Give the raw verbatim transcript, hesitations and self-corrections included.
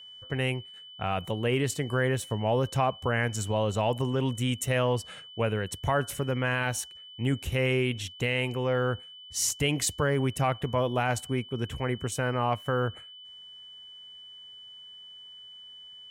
sharpening. Uh, the latest and greatest from all the top brands, as well as all the little details, whether it's parts for the mask, new cage, dangler, stink spray we talked about last week with a twenty percent offer.